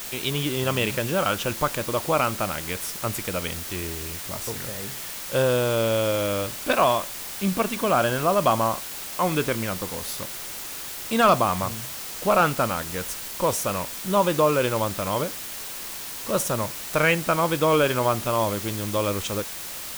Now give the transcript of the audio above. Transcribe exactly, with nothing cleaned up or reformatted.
in, in America in generale c'è il pacchetto da quaranta nuggets anziché da venti classico. Ok. Eh, però in particolare nell'Alabama ha un determinato costo. In Alabama mm. quaranta nuggets costano nove dollari e novantanove, costano trentanove dollari e novantanove, quindi un dollaro